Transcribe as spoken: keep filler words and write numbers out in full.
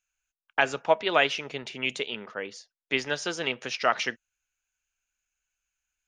As the population continued to increase, businesses and infrastructure